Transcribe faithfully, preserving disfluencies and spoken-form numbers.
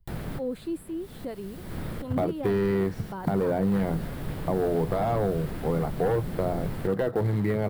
partes aledañas a Bogotá o, o de la costa, creo que acogen bien a,